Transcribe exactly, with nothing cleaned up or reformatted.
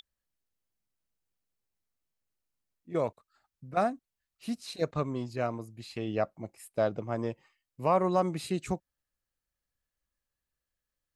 Yok. Ben hiç yapamayacağımız bir şey yapmak isterdim. Hani var olan bir şeyi çok